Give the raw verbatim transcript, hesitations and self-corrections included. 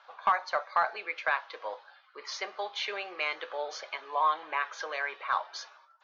Parts are partly retractable, with simple chewing mandibles and long maxillary palps.